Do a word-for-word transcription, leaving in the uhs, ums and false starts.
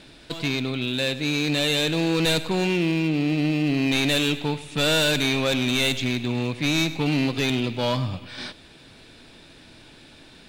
قاتلوا الذين يلونكم من الكفار وليجدوا فيكم غلظة